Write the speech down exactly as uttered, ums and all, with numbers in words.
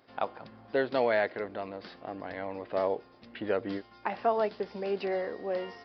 outcome. There's no way I could have done this on my own without P W. I felt like this major was